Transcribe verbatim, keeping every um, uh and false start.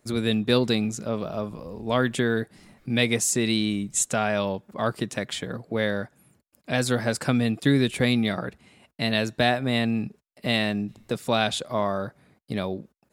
within buildings of, of larger megacity style architecture, where Ezra has come in through the train yard, and as Batman and the Flash are, you know,